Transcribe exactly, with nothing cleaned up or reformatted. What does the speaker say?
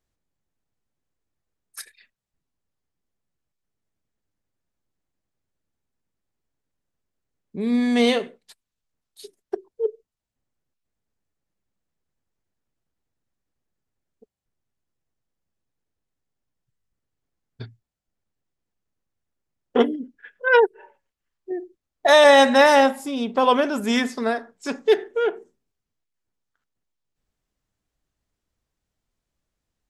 Meu. É, né? Assim, pelo menos isso, né?